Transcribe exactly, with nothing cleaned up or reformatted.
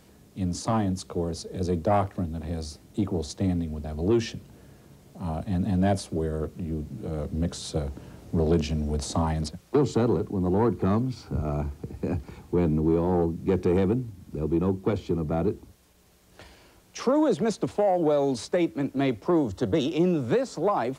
in science course as a doctrine that has equal standing with evolution. Uh, and, and that's where you uh, mix uh, religion with science. We'll settle it when the Lord comes. Uh, when we all get to heaven, there'll be no question about it. True as Mister Falwell's statement may prove to be, in this life,